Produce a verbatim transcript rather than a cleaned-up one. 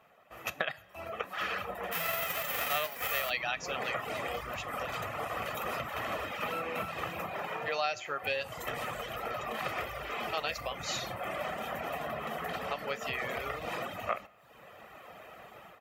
I don't say like accidentally pulled or something. Your last for a bit. Oh, nice bumps. I'm with you.